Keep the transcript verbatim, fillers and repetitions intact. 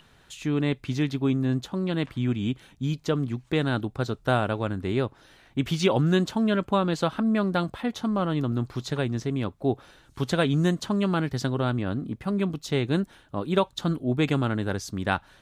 수준의 빚을 지고 있는 청년의 비율이 이 점 육 배나 높아졌다라고 하는데요. 이 빚이 없는 청년을 포함해서 한 명당 팔천만 원이 넘는 부채가 있는 셈이었고 부채가 있는 청년만을 대상으로 하면 이 평균 부채액은 일억 천오백여만 원에 달했습니다.